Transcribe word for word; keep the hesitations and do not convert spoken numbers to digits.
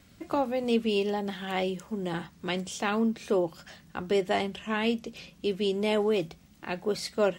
Gofyn i fi lanhau hwnna, mae'n llawn llwch a byddai'n rhaid i fi newid a gwisgo'r